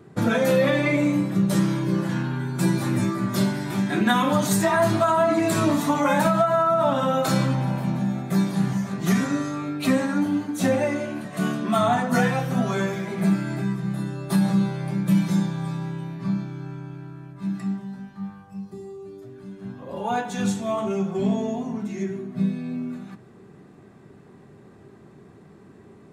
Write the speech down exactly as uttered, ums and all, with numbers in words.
And I will stand by you forever. You can take my breath away. Oh, I just want to hold you.